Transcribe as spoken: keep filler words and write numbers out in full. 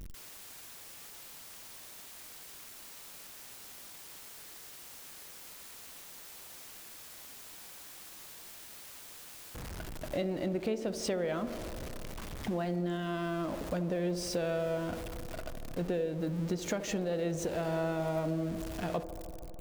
In, in the case of Syria, when, uh, when there's uh, the, the destruction that is um,